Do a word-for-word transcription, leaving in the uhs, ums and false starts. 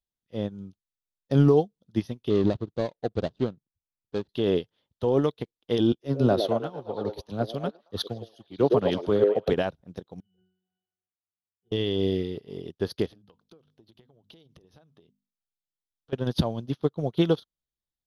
en, en Law dicen que él afecta a operación. Entonces, que todo lo que él en la zona, o lo que está en la zona, es como su quirófano y él puede operar, entre comillas. Eh, eh, entonces, que es el doctor. Entonces, yo quedé como, qué interesante. Pero en el Chamundi fue como que los